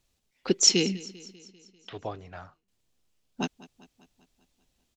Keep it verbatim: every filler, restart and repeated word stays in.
그치. 두 번이나. 맞-